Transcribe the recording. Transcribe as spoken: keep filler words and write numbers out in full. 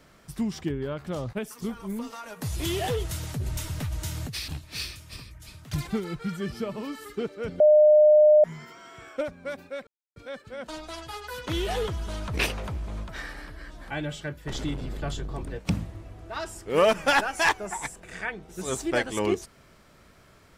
Das Duschgel, ja klar. Festdrücken. Wie sehe ich aus? Einer schreibt, verstehe die Flasche komplett. Das, das, das ist krank. Das ist wieder das